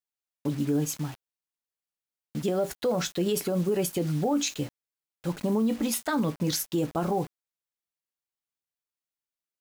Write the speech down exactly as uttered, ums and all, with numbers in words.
— удивилась мать. «Дело в том, что если он вырастет в бочке, то к нему не пристанут мирские пороки».